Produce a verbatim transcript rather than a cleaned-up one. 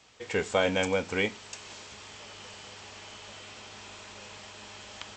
Victor five nine one three.